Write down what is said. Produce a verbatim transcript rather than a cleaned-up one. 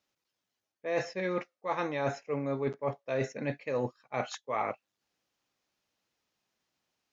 Beth yw'r gwahaniaeth rhwng y wybodaeth yn y cylch a'r sgwâr?